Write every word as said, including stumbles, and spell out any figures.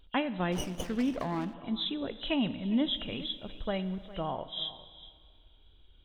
I advise you to read on and see what came in this case of playing with dolls.